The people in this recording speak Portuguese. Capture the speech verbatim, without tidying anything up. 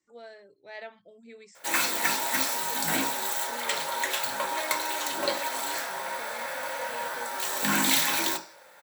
Era um rio escuro.